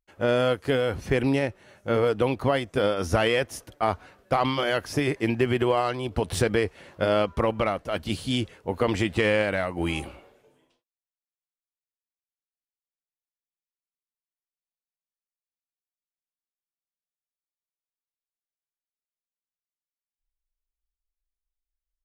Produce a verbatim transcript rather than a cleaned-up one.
k firmě Don't Quite zajet a tam jaksi individuální potřeby probrat a tichý okamžitě reagují.